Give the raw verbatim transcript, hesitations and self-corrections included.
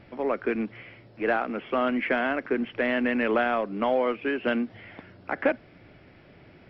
I couldn't get out in the sunshine. I couldn't stand any loud noises, and I cut